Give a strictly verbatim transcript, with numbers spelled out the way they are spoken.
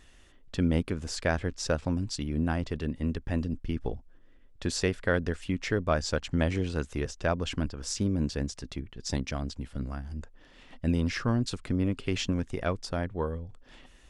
to make of the scattered settlements a united and independent people, to safeguard their future by such measures as the establishment of a Seamen's Institute at Saint John's, Newfoundland, and the insurance of communication with the outside world,